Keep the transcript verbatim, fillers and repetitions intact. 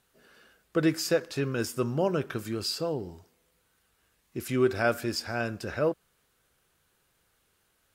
but accept him as the monarch of your soul. If you would have his hand to help,